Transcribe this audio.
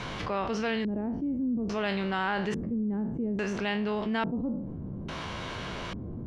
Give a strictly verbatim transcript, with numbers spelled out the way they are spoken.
o pozwoleniu na rasizm, pozwoleniu na dyskryminację ze względu na pochodzenie.